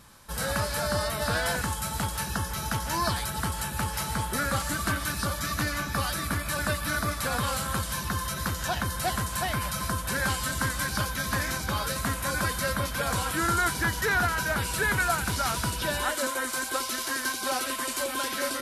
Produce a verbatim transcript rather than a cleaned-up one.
Good on that, shimmy that,